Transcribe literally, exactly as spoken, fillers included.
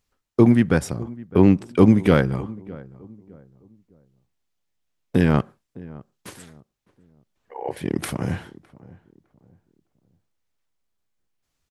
Irgendwie besser. Und irgendwie geiler. Ja, auf jeden Fall.